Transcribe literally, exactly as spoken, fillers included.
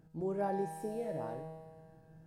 moraliserar